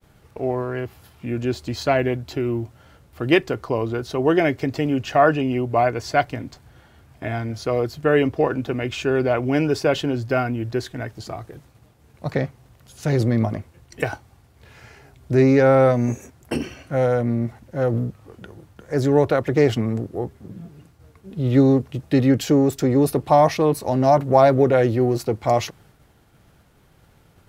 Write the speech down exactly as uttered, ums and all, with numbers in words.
or if you just decided to forget to close it. So we're going to continue charging you by the second. And so it's very important to make sure that when the session is done, you disconnect the socket. Okay, saves me money. Yeah. The um, um, uh, as you wrote the application, you did you choose to use the partials or not? Why would I use the partial?